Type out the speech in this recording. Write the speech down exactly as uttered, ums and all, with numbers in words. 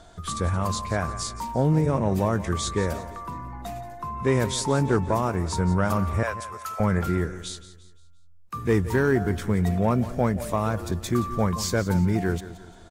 to house cats, only on a larger scale. They have slender bodies and round heads with pointed ears. They vary between one point five to two point seven meters.